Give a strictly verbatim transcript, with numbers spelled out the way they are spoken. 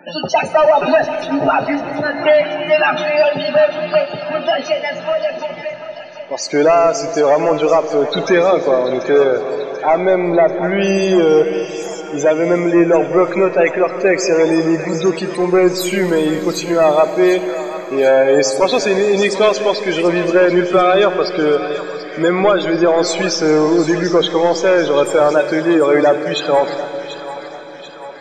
Sejak awal parce que là, c'était vraiment du rap tout terrain, quoi. On était à même la pluie. Euh, ils avaient même les, leurs bloc-notes avec leurs textes. Il y avait les, les gouttes d'eau qui tombaient dessus, mais ils continuaient à rapper. Et, euh, et franchement, c'est une, une expérience, je pense, que je revivrai nulle part ailleurs, parce que même moi, je veux dire, en Suisse, euh, au début, quand je commençais, j'aurais fait un atelier, il y aurait eu la pluie, je serais rentré.